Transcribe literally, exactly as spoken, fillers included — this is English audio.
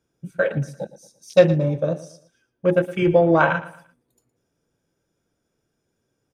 for instance, said Mavis, with a feeble laugh.